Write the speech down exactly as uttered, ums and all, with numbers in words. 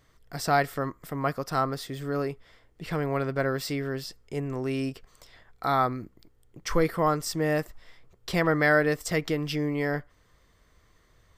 aside from, from Michael Thomas, who's really becoming one of the better receivers in the league. Um, Traquan Smith, Cameron Meredith, Ted Ginn Junior